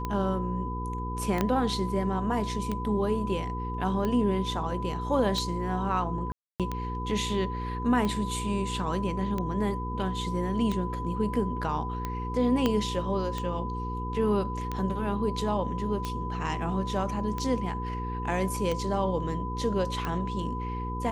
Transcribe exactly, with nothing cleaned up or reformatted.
嗯，前段时间嘛，卖出去多一点，然后利润少一点。后段时间的话，我们可以就是卖出去少一点，但是我们那段时间的利润肯定会更高。但是那个时候的时候，就很多人会知道我们这个品牌，然后知道它的质量，而且知道我们这个产品在